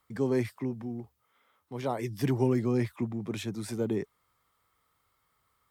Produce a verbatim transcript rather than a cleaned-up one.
ligových klubů, možná i druholigových klubů, protože tu si tady